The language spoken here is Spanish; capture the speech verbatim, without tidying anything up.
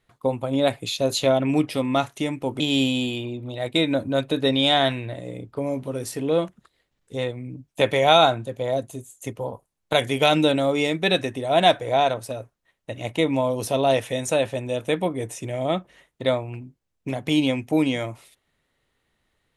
compañeras que ya llevan mucho más tiempo que- y mira que no, no te tenían, eh, ¿cómo por decirlo? Em, te pegaban, te pegaban, te- tipo, practicando no bien, pero te tiraban a pegar, o sea, tenías que mo- usar la defensa, defenderte, porque si no, era un- una piña, un puño.